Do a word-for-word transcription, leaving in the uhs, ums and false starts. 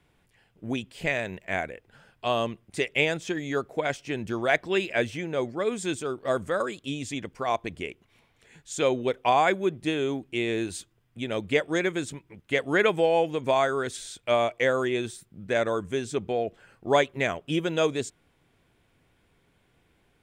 we can add it. Um, to answer your question directly, as you know, roses are, are very easy to propagate. So what I would do is, you know, get rid of his, get rid of all the virus uh, areas that are visible right now, even though this